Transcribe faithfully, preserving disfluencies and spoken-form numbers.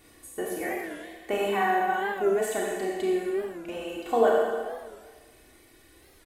this year. They have, we started to do a pull-up